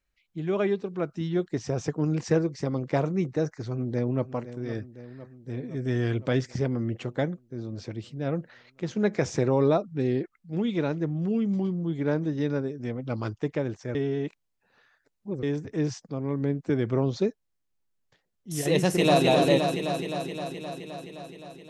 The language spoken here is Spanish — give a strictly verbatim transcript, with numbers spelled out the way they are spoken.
Y luego hay otro platillo que se hace con el cerdo que se llaman carnitas, que son de una parte de, de- del país que se llama Michoacán, que es donde se originaron, que es una cacerola de muy grande, muy, muy, muy grande, llena de, de la manteca del cerdo. Eh, es, es normalmente de bronce y Sí, ahí esa se sí la, la, la- la-